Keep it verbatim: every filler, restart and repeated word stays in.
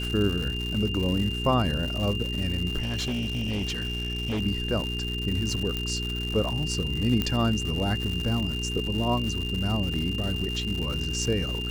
fervor and the glowing fire of an impassioned nature may be felt in his works, but also many times the lack of balance that belongs with the malady by which he was assailed.